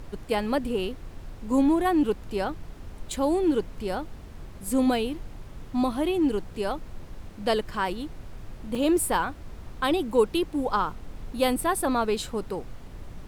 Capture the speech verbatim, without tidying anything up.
नृत्यांमध्ये घुमुरा नृत्य, छऊ नृत्य, झुमैर, महरी नृत्य, दलखाई, धेमसा आणि गोटीपुआ यांचा समावेश होतो.